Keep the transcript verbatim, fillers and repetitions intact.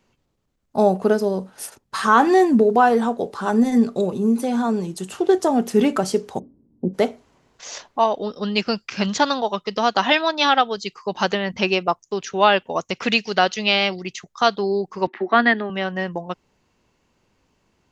어, 그래서 반은 모바일 하고 반은 어, 인쇄한 이제 초대장을 드릴까 싶어. 어때? 아, 오- 언니, 그 괜찮은 것 같기도 하다. 할머니, 할아버지 그거 받으면 되게 막 또 좋아할 것 같아. 그리고 나중에 우리 조카도 그거 보관해 놓으면은 뭔가